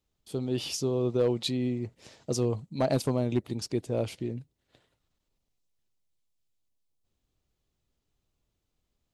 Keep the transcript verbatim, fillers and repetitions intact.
für mich so der O G, also mein, eins von meinen Lieblings-G T A-Spielen.